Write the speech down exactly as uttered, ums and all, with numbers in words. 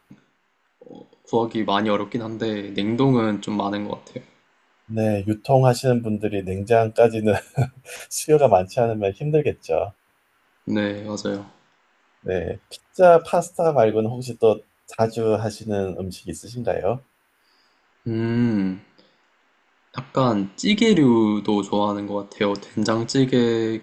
구하기 많이 어렵긴 한데 냉동은 좀 많은 것 같아요. 네, 유통하시는 분들이 냉장까지는 수요가 많지 않으면 힘들겠죠. 네, 맞아요. 네, 피자, 파스타 말고는 혹시 또 자주 하시는 음식 있으신가요? 음, 약간 찌개류도 좋아하는 것 같아요. 된장찌개